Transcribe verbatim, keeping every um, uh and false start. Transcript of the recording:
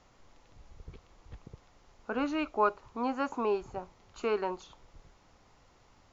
рыжий кот не засмейся челлендж